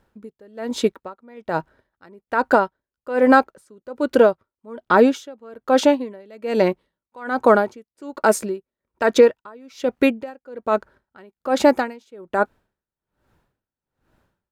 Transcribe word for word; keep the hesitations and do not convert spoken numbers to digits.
भितरल्यान शिकपाक मेळटा आनी ताका कर्णाक सूतपुत्र म्हूण आयुश्यभर कशें हिणयलें गेलें, कोणा कोणाची चूक आसली ताचेर आयुश्य पिड्ड्यार करपाक आनी कशें ताणें शेवटाक